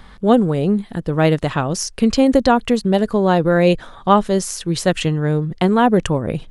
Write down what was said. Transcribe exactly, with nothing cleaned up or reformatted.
One wing, at the right of the house, contained the doctor's medical library, office, reception room, and laboratory.